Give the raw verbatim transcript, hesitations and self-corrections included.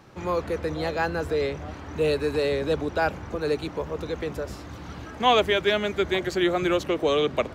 Como que tenía ganas de, de, de, de debutar con el equipo. ¿O tú qué piensas? No, definitivamente tiene que ser Johanny Orozco el jugador del partido.